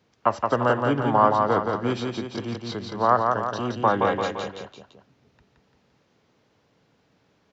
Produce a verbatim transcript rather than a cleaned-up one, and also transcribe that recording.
Автомобиль Мазда двести тридцать два. Какие болячки?